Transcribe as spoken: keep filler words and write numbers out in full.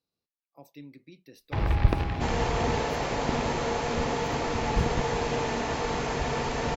Auf dem Gebiet des Dorfes